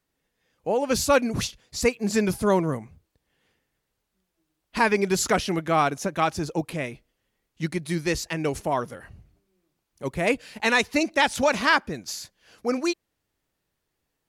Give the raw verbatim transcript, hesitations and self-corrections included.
All of a sudden, whoosh, Satan's in the throne room, having a discussion with God. And God says, okay, you could do this and no farther. Okay? And I think that's what happens. When we